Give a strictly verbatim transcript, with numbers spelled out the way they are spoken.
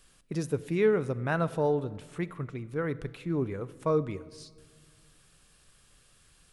It is the fear of the manifold and frequently very peculiar phobias.